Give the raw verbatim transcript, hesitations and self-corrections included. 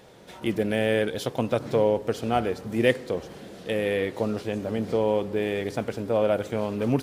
y tener esos contactos personales directos eh, con los ayuntamientos de, que se han presentado de la región de Murcia.